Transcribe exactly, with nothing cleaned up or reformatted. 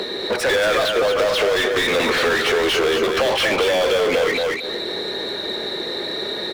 Yeah, that's why, that's why he'd be number three choice, really. But Potts in Gallardo, no.